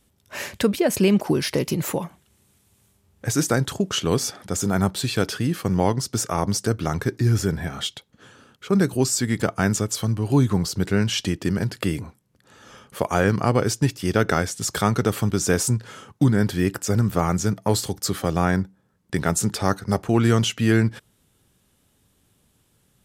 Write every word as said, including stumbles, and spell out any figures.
Tobias Lehmkuhl stellt ihn vor. Es ist ein Trugschluss, dass in einer Psychiatrie von morgens bis abends der blanke Irrsinn herrscht. Schon der großzügige Einsatz von Beruhigungsmitteln steht dem entgegen. Vor allem aber ist nicht jeder Geisteskranke davon besessen, unentwegt seinem Wahnsinn Ausdruck zu verleihen, den ganzen Tag Napoleon spielen,